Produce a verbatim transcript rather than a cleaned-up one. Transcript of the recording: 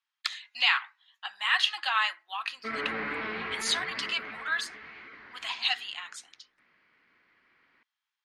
Now, imagine a guy walking through the door and starting to give orders with a heavy accent.